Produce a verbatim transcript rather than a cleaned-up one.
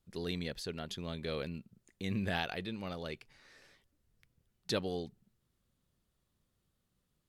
the Lamey episode not too long ago, and in that I didn't want to like double